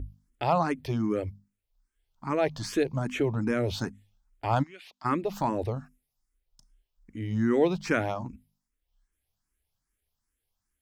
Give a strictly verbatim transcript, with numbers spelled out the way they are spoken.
I like to, um, I like to sit my children down and say, I'm your, I'm the father. You're the child.